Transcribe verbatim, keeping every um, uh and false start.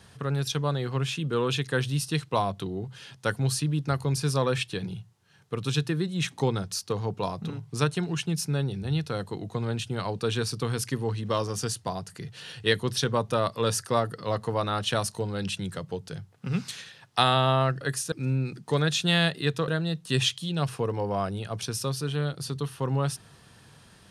Pro ně třeba nejhorší bylo, že každý z těch plátů tak musí být na konci zaleštěný. Protože ty vidíš konec toho plátu. Hmm. Zatím už nic není. Není to jako u konvenčního auta, že se to hezky ohýbá zase zpátky. Jako třeba ta lesklá lakovaná část konvenční kapoty. Hmm. A extrém, konečně je to extrémně těžký na formování a představ se, že se to formuje